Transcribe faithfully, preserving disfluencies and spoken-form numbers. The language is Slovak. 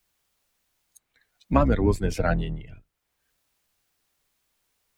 Máme rôzne zranenia.